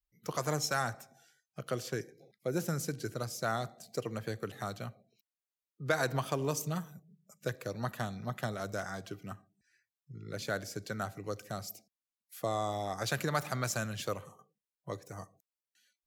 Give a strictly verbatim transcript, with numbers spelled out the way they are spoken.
اتوقع ثلاث ساعات اقل شيء. فجلسنا نسجل ثلاث ساعات جربنا فيها كل حاجه. بعد ما خلصنا اتذكر ما كان ما كان الاداء عاجبنا الاشياء اللي سجلناها في البودكاست، فعشان كذا ما تحمسنا ننشرها وقتها.